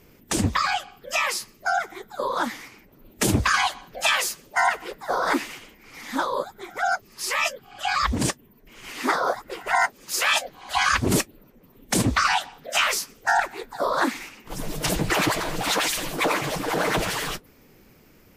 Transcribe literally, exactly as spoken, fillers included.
Yes! Yes!